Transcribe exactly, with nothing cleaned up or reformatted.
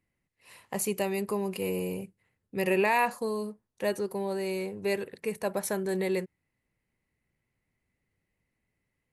Así también como que me relajo, trato como de ver qué está pasando en el